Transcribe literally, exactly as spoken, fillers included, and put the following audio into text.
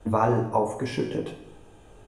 Wall aufgeschüttet.